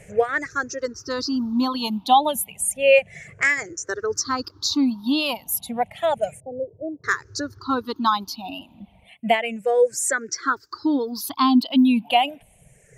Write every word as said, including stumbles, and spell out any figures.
one hundred thirty million dollars this year, and that it'll take two years to recover from the impact of COVID nineteen. That involves some tough calls and a new game